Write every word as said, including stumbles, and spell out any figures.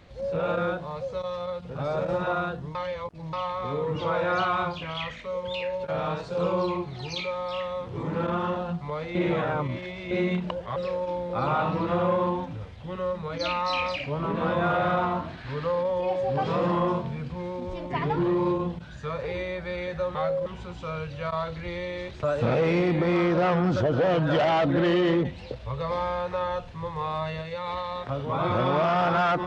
Sat, asat, asat, rupaya, rupaya, chaso, chaso, guna, guna, maya, ano, ano, guna maya, guna maya, guno, guno, vibhu, vibhu, sa evedam agam sasajagre, sa evedam sasajagre, Bhagavanatma mayaya, Bhagavanatma